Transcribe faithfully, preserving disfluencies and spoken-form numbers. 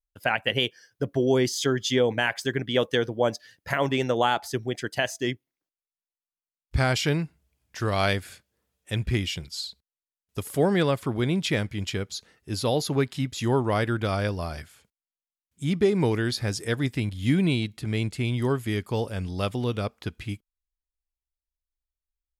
the fact that, hey, the boys, Sergio, Max, they're going to be out there, the ones pounding in the laps in winter testing. Passion, drive, and patience. The formula for winning championships is also what keeps your ride or die alive. eBay Motors has everything you need to maintain your vehicle and level it up to peak.